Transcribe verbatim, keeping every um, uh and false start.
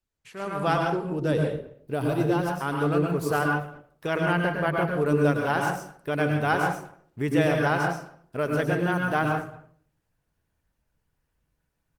वैष्णववादको उदय र हरिदास आन्दोलनको साथ कर्नाटकबाट पुरन्दरदास, कनकदास, विजयदास र जगन्नाथ दास